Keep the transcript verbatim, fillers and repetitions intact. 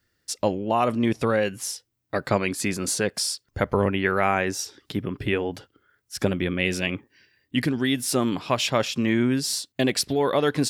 a lot of new threads are coming season six. Pepperoni your eyes, keep them peeled. It's going to be amazing. You can read some hush hush news and explore other